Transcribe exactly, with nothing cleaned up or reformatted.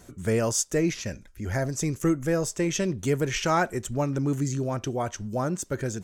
Fruitvale Station. If you haven't seen Fruitvale Station, give it a shot. It's one of the movies you want to watch once because it